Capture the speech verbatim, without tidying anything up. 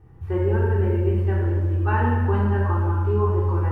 El exterior de la iglesia principal cuenta con motivos decorativos.